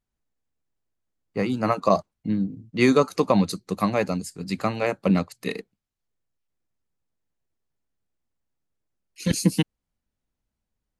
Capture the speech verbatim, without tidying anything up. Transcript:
いや、いいな、なんか、うん。留学とかもちょっと考えたんですけど、時間がやっぱりなくて。